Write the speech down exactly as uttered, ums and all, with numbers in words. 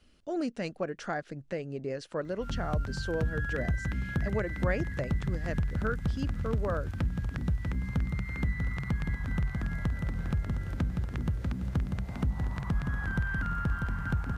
Only think what a trifling thing it is for a little child to soil her dress, and what a great thing to have her keep her word.